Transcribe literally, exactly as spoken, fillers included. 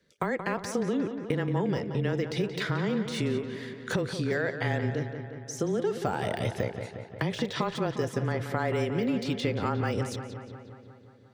aren't absolute in a moment. You know, they take time to cohere and solidify, I think. I actually talked about this in my Friday mini teaching on my Instagram.